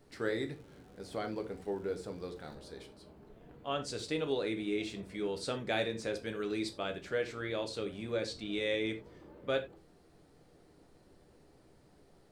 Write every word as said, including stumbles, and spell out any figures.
trade, and so I'm looking forward to some of those conversations. On sustainable aviation fuel, some guidance has been released by the Treasury, also U S D A, but